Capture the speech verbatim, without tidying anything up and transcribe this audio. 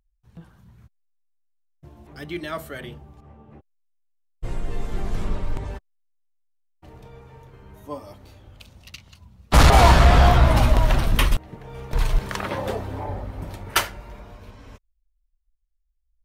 I do now, Freddy. Fuck.